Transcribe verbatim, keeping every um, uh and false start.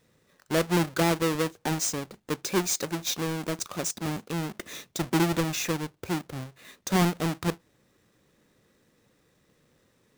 Let me gather with acid the taste of each name that's caused my ink to bleed on shredded paper, torn and put